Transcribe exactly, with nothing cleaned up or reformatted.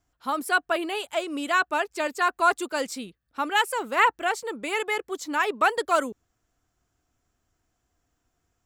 हमसभ पहिनहि एहि मीरा पर चर्चा कऽ चुकल छी! हमरासँ वैह प्रश्न बेर बेर पूछनाइ बन्द करू।